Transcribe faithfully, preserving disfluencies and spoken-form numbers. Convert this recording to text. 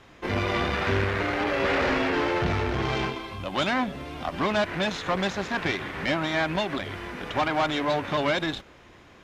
The winner, a brunette miss from Mississippi, Mary Ann Mobley. The twenty-one-year-old co-ed is